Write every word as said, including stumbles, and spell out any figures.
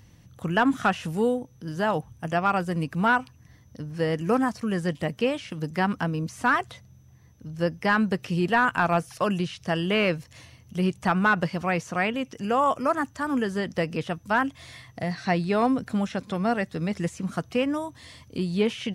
כולם חשבו, זהו, הדבר הזה נגמר, ולא נתנו לזה דגש, וגם הממסד, וגם בקהילה הרצון להשתלב, להתאמה בחברה הישראלית, לא, לא נתנו לזה דגש, אבל uh, היום, כמו שאת אומרת, באמת לשמחתנו, יש